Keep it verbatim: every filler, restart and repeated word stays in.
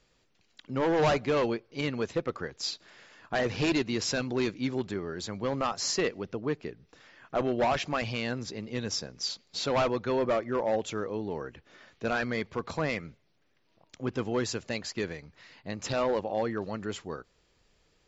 Nor will I go in with hypocrites. I have hated the assembly of evildoers and will not sit with the wicked. I will wash my hands in innocence. So I will go about your altar, O Lord, that I may proclaim with the voice of thanksgiving and tell of all your wondrous work.